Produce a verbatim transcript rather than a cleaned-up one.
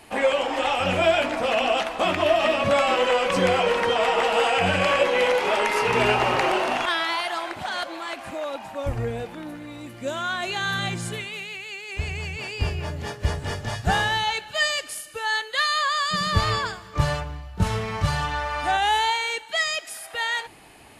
I don't pop my cork for every guy I see. Hey, big spender! Hey, big spender!